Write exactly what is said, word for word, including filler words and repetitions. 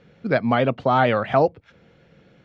that might apply or help.